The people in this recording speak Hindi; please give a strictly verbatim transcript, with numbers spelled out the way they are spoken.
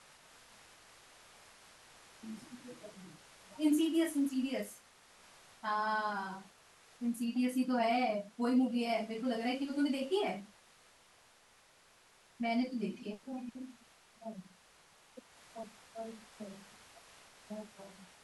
इंसीडियस इंसीडियस हाँ इंसीडियस ही तो है, वही मूवी है। मेरे को लग रहा है कि वो तूने देखी है। मैंने तो देखी है।